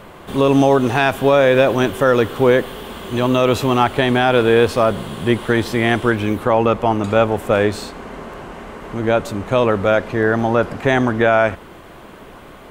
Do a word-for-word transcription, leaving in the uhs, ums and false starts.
A little more than halfway, that went fairly quick. You'll notice when I came out of this, I decreased the amperage and crawled up on the bevel face. We got some color back here. I'm gonna let the camera guy